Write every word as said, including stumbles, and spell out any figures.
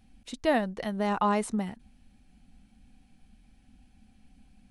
She turned and their eyes met.